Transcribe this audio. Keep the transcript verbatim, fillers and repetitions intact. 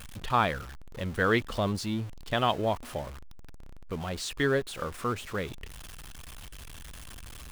tire, am very clumsy, cannot walk far, but my spirits are first rate.